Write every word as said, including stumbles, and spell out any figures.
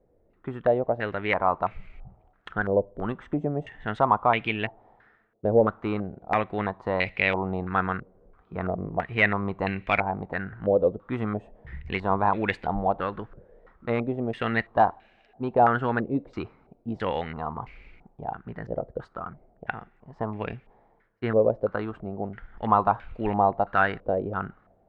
Kysytään jokaiselta vieraalta aina loppuun yksi kysymys. Se on sama kaikille. Me huomattiin alkuun, että se ehkä ei ollut niin maailman hienommiten, parhaimmiten muotoiltu kysymys. Eli se on vähän uudestaan muotoiltu. Meidän kysymys on, että mikä on Suomen yksi iso ongelma ja miten se ratkaistaan. Ja sen voi, siihen voi vastata just niin kuin omalta kulmalta tai, tai ihan